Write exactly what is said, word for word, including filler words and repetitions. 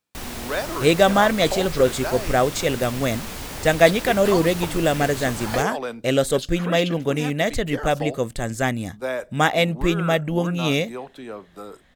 E higa mar mia achiel prochiko prauchiel gang'wen, Tanganyika noriwore gi chula mar Zanzibar e loso piny ma iluongo ni United Republic of Tanzania, ma en piny maduong'ie